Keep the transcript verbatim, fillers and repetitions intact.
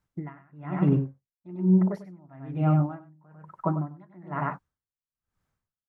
Lạ thì á, thì em có xem một vài video á, con món nhắc lạ.